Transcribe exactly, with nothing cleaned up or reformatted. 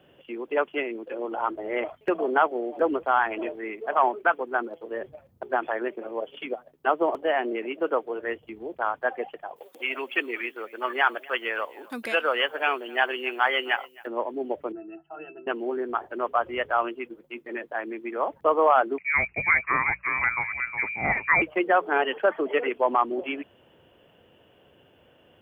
ဒီကိုတယောက်ချင်းကိုကျွန်တော်လာမယ်သူ့ကိုနောက်ကိုလုံးမစားရင်လည်းအကောင်တက်ကိုတက်မယ်ဆိုတဲ့အတန်ဖိုင်လေးကျွန်တော်တို့ရှိပါတယ်နောက်ဆုံးအသက်အန္တရာယ်တော်တော်ကိုလည်းရှိဘူးဒါတက်ခဲ့ဖြစ်တာပေါ့ဒီလိုဖြစ်နေပြီဆိုတော့ကျွန်တော်ညမထွက်ရတော့ဘူးတက်တော့ရဲစခန်းကိုလည်းညကလေးငါးရက်ညကျွန်တော်အမှုမဖွင့်နေနဲ့၆ရက်နဲ့မိုးလေးမှကျွန်တော်ပါတီရတာဝန်ရှိသူအကြီးနဲ့တိုင်ပြီးတော့စောစောကလူအဲ့ချင်းကြောက်ခံရတဲ့ထွက်ဆိုချက်တွေပေါ်မှာမူတည်